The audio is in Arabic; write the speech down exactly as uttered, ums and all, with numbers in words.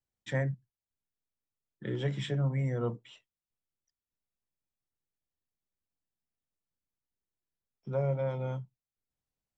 شان. جاكي شان ومين يا ربي؟ لا لا لا.